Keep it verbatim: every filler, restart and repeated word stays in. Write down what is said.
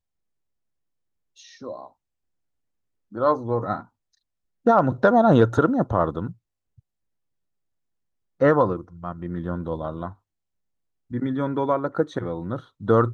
Şu an biraz zor ha. Ya muhtemelen yatırım yapardım. Ev alırdım ben bir milyon dolarla. Bir milyon dolarla kaç ev alınır? Dört